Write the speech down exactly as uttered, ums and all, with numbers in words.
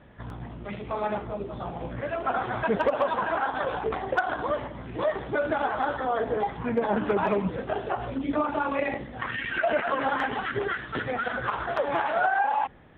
May panganak kong kasama. Sinasagam. Hindi ko kasama yan.